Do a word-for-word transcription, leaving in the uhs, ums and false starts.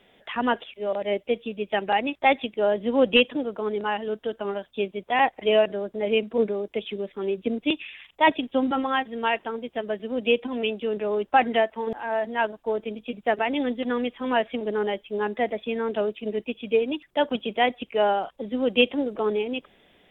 타마키가 레테치디 잠바니 따치가 주고 대통령 강님아 로또 땅을 제지다 레어도 레본도 뜻이고 선이 짐지 따치 좀바마지 말땅디 잠바 주고 대통령 민주로 판다 통 나고 진지 잠바니 은주놈이 정말 심근하나 진감다 신앙도 친도 뜻이되니 따고지다 지가 주고 대통령 강님이